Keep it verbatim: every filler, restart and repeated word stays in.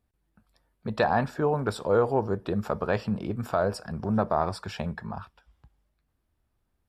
Mit der Einführung des Euro wird dem Verbrechen ebenfalls ein wunderbares Geschenk gemacht.